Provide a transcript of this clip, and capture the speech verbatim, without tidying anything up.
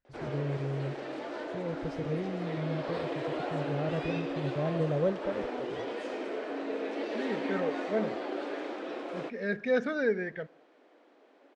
P C R I y todo eso, entonces como que ahora tienen como que darle la vuelta a esto. Sí, pero bueno, es que, es que eso de, de